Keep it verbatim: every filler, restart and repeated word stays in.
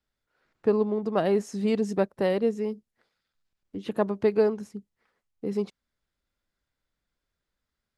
pelo mundo mais vírus e bactérias e a gente acaba pegando, assim. E a gente